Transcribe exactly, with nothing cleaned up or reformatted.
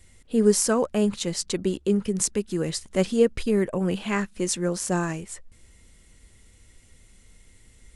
He was so anxious to be inconspicuous that he appeared only half his real size.